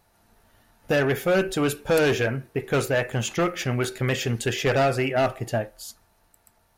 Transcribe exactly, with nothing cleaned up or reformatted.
They are referred to as Persian because their construction was commissioned to Shirazi architects.